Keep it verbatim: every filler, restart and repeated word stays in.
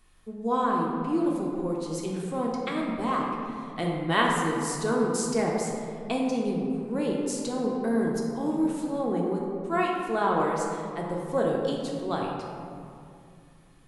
Wide, beautiful porches in front and back, and massive stone steps ending in great stone urns overflowing with bright flowers at the foot of each flight.